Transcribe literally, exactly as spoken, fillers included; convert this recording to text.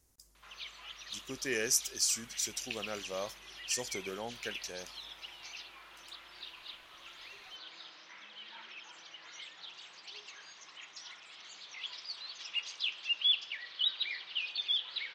Du côté est et sud se trouve un alvar, sorte de lande calcaire.